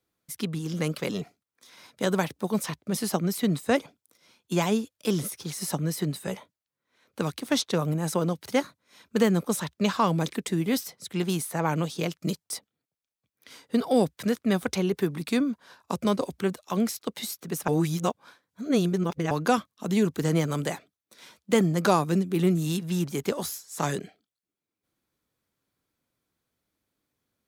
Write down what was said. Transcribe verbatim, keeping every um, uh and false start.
i bilen den kvelden. Vi hadde vært på konsert med Susanne Sundfør. Jeg elsker Susanne Sundfør. Det var ikke første gangen jeg så henne opptre, men denne konserten i Hamar Kulturhus skulle vise seg å være noe helt nytt. Hun åpnet med å fortelle publikum at hun hadde opplevd angst og pustebesvær. Oi da, Neimen Braga hadde hjulpet henne gjennom det. Denne gaven vil hun gi videre til oss, sa hun.